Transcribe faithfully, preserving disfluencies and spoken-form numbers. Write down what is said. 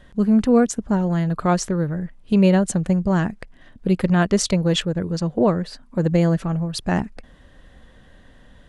Looking towards the plow line across the river, he made out something black, but he could not distinguish whether it was a horse or the bailiff on horseback.